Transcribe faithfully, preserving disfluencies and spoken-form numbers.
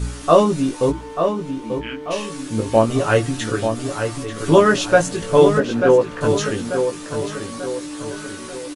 Oh the oak, oh the oak, oh the bonny ivy tree, flourish fested home in the north country.